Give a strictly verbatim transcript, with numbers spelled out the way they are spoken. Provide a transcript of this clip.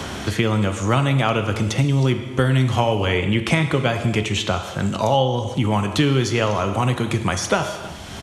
The feeling of running out of a continually burning hallway and you can't go back and get your stuff, and all you want to do is yell, "I want to go get my stuff."